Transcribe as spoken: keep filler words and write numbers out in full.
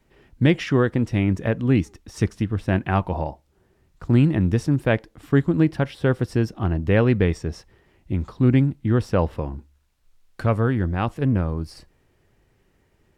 Make sure it contains at least sixty percent alcohol. Clean and disinfect frequently touched surfaces on a daily basis, including your cell phone. Cover your mouth and nose.